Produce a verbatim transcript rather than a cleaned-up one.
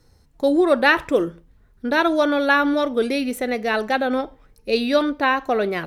ko wuro dartol ndar wono laamorgo leydi Sénégal gadano e yonta colonial